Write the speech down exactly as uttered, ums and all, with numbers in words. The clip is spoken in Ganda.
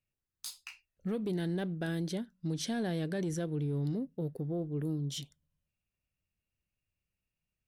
Robinah Nabbanja mukyala ayagaliza buli omu okuba obulungi.